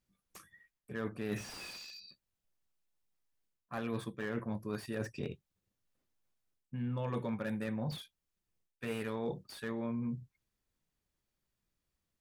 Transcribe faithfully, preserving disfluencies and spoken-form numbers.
Creo que es algo superior, como tú decías, que no lo comprendemos, pero según